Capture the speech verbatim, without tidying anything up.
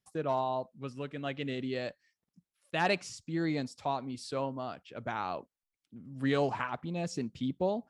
it all, was looking like an idiot. That experience taught me so much about real happiness in people.